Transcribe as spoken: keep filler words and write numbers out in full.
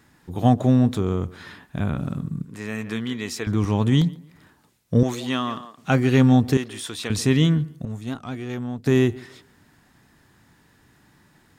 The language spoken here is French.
grands comptes euh, euh, des années deux mille et celles d'aujourd'hui, on vient agrémenter du social selling, on vient agrémenter